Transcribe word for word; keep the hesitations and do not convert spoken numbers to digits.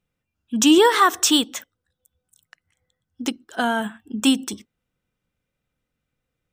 Do you have teeth? The, uh, the teeth.